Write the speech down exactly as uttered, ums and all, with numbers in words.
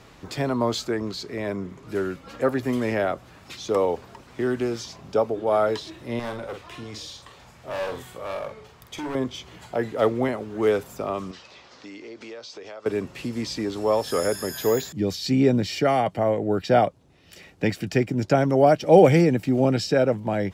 ten of most things, and they're everything they have. So here it is, double wise, and a piece of uh, two inch. I, I went with um, the A B S. They have it in P V C as well, so I had my choice. You'll see in the shop how it works out. Thanks for taking the time to watch. Oh, hey, and if you want a set of my